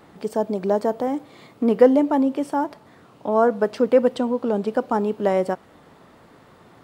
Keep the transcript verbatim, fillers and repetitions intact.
के साथ निगला जाता है, निगल लें पानी के साथ, और छोटे बच्चों को कलौंजी का पानी पिलाया जाता है।